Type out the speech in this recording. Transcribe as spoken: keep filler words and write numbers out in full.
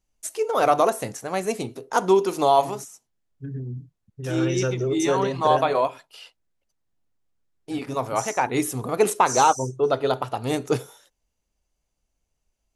que não eram adolescentes, né? Mas enfim, adultos novos Uhum. Jovens que adultos viviam ali em Nova entrando. York. E Nova York é Nossa. caríssimo. Como é que eles pagavam todo aquele apartamento?